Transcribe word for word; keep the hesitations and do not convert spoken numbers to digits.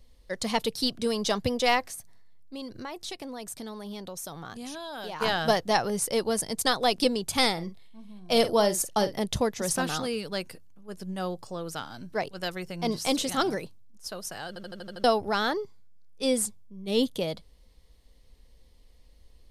or to have to keep doing jumping jacks. I mean, my chicken legs can only handle so much. Yeah. Yeah. yeah. But that was, it wasn't, it's not like, give me ten. Mm-hmm. It, it was, was a, a torturous especially amount. Like with no clothes on. Right. With everything. And, just, and she's yeah. hungry. It's so sad. So Ron is naked.